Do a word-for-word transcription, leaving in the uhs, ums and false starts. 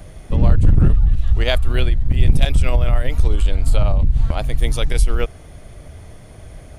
the larger group. We have to really be intentional in our inclusion. So I think things like this are really